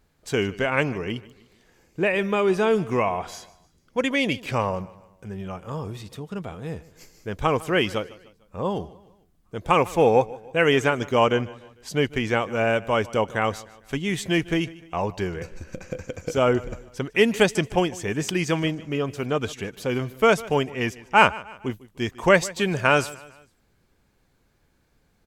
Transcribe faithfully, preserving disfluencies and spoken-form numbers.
Two, a bit angry. Let him mow his own grass. What do you mean he can't? And then you're like, oh, who's he talking about here? Then panel three, he's like, oh. Then panel four, there he is out in the garden. Snoopy's out there by his doghouse. For you, Snoopy, I'll do it. So, some interesting points here. This leads on me, me onto another strip. So the first point is, ah, we've, the question has